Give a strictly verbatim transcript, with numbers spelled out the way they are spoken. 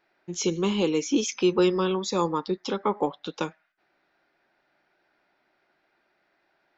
Andsin mehele siiski võimaluse oma tütrega kohtuda.